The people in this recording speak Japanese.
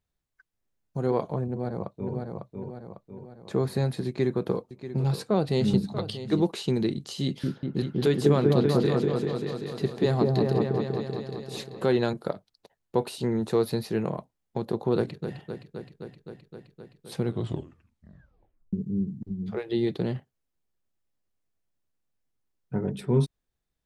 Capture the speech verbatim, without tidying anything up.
俺は、俺の場合は、俺の場合は、俺の場合は、俺の場合は、挑戦を続けること。那須川天心とか、キックボクシングで一、ずっと一番取ってて、てっぺん張ってて、しっかりなんか、ボクシングに挑戦するのは男だけど、それこそ、それで言うとね。なんか挑